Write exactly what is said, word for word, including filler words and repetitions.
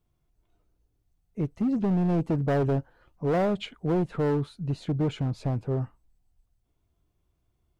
It is dominated by the large Waitrose distribution centre.